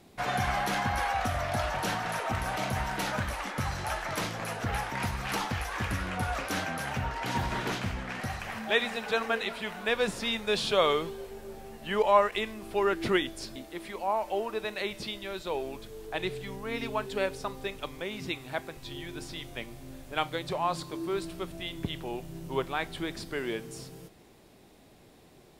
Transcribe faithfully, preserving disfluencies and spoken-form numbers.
Ladies and gentlemen, if you've never seen the show, you are in for a treat. If you are older than eighteen years old, and if you really want to have something amazing happen to you this evening, then I'm going to ask the first fifteen people who would like to experience